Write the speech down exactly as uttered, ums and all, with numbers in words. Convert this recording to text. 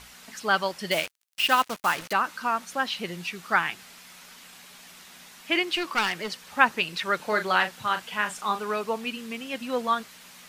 next level today. Shopify.com slash Hidden True Crime. Hidden True Crime is prepping to record live podcasts on the road while meeting many of you along